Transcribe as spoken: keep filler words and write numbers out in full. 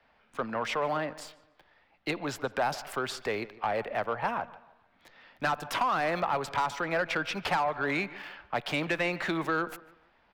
from North Shore Alliance. It was the best first date I had ever had. Now, at the time, I was pastoring at our church in Calgary. I came to Vancouver